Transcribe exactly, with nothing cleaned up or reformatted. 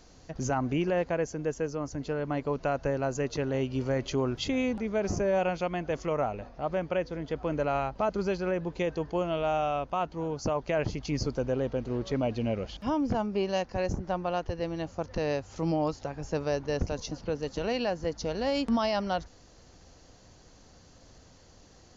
Zambile, care sunt de sezon, sunt cele mai căutate, la zece lei ghiveciul și diverse aranjamente florale. Avem prețuri începând de la patruzeci de lei buchetul până la patru sau chiar și cinci sute de lei pentru cei mai generoși. Am zambile care sunt ambalate de mine foarte frumos, dacă se vede, la cincisprezece lei, la zece lei. Mai am nar